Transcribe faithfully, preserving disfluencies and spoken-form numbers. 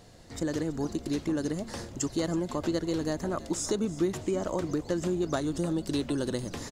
अच्छे लग रहे हैं, बहुत ही क्रिएटिव लग रहे हैं, जो कि यार हमने कॉपी करके लगाया था ना, उससे भी बेस्ट यार और बेटर जो ये बायो जो हमें क्रिएटिव लग रहे हैं।